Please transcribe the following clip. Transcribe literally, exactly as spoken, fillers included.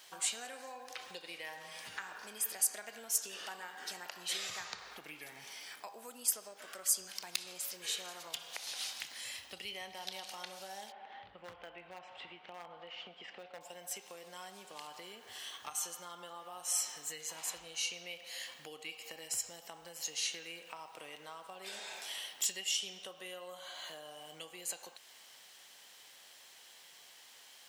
Schillerovou. Dobrý den. A ministra spravedlnosti pana Jana Kněžínka. Dobrý den. O úvodní slovo poprosím paní ministryni Schillerovou. Dobrý den, dámy a pánové. Dovolte, abych vás přivítala na dnešní tiskové konferenci po jednání vlády a seznámila vás s nejzásadnějšími body, které jsme tam dnes řešili a projednávali. Především to byl eh, nově zakotvený